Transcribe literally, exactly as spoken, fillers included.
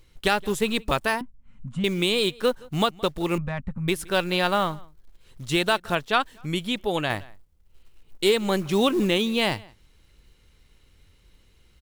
क्या तुसें गी पता ऐ जे में इक म्हत्तवपूर्ण बैठक मिस करने आह्‌ला आं, जेह्दा खर्चा मिगी पौना ऐ? एह् मंजूर नेईं ऐ।